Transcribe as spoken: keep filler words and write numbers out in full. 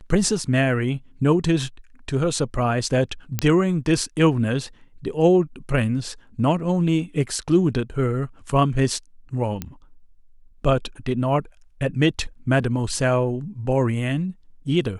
Princess Mary noticed to her surprise that during this illness, the old prince not only excluded her from his room, but did not admit Mademoiselle Bourienne either.